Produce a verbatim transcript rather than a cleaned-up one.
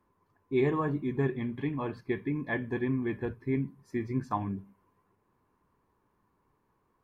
Air was either entering or escaping at the rim with a thin, sizzing sound.